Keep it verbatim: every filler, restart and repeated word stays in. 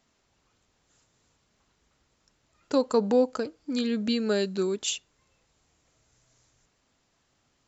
тока бока нелюбимая дочь